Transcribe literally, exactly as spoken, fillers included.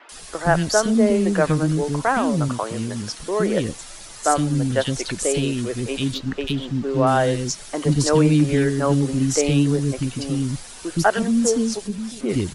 Perhaps someday the government will crown a columnist glorious, some majestic sage with ancient patient blue eyes, and a snowy beard nobly stained with nicotine, whose utterances will be heeded